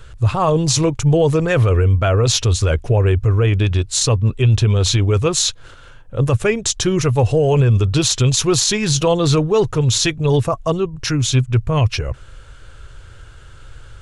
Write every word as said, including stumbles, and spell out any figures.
The hounds looked more than ever embarrassed as their quarry paraded its sudden intimacy with us, and the faint toot of a horn in the distance was seized on as a welcome signal for unobtrusive departure.